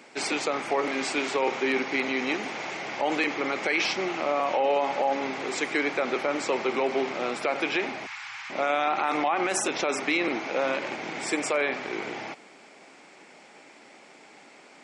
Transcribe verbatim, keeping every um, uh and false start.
Ministers and foreign ministers of the European Union on the implementation uh, or on security and defense of the global uh, strategy. Uh, and my message has been, uh, since I